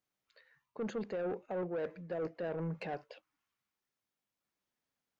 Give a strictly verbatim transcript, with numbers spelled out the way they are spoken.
Consulteu el web del TermCat.